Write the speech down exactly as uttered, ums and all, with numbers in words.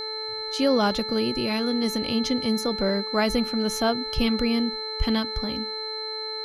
Geologically, the island is an ancient insulberg rising from the sub-Cambrian Penapt Plain.